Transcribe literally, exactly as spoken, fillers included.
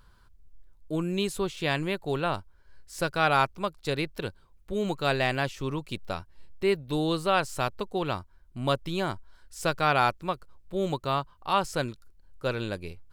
उन्नी सौ छेआनुएं कोला सकारात्मक चरित्र भूमकां लैना शुरू कीता ते दो ज्हार सत्त कोला मतियां सकारात्मक भूमकां हासल करन लगे।